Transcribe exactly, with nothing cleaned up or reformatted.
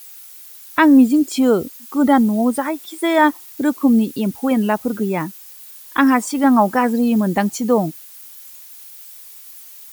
आं मिजिंथियो गोदान न'आव जायखिजाया रोखोमनि एम्फौ-एनलाफोर गैया। आंहा सिगाङाव गाज्रि मोन्दांथि दं।